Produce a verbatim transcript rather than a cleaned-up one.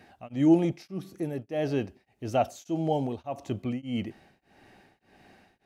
And the only truth in a desert is that someone will have to bleed.